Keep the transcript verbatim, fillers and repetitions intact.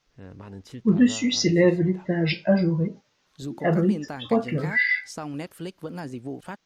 Au-dessus s'élève l'étage ajouré, abrite trois cloches.